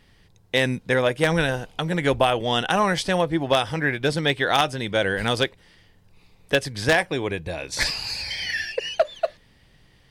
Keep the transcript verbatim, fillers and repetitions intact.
And they're like, yeah, I'm gonna I'm gonna go buy one. I don't understand why people buy one hundred. It doesn't make your odds any better. And I was like, that's exactly what it does.